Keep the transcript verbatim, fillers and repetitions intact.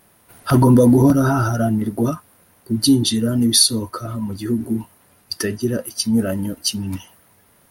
hagomba guhora haharanirwa ko ibyinjira n'ibisohoka mu gihugu bitagira ikinyuranyo kinini